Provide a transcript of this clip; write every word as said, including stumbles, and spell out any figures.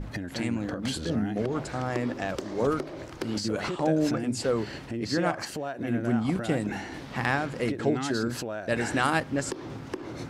entertainment purposes. You spend right? more time at work than you so do at home, and so and if you're not, I mean, when you can have a culture that is not necessarily